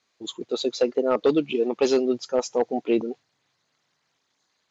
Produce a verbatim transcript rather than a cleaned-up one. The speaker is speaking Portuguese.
músculo, então você consegue treinar todo dia, não precisa de um descanso tão comprido, né?